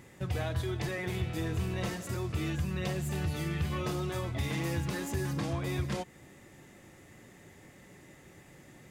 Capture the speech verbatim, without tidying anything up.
About your daily business, no business as usual, no business is more important.